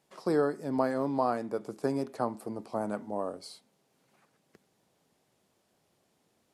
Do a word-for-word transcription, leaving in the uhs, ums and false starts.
clear in my own mind that the thing had come from the planet Mars.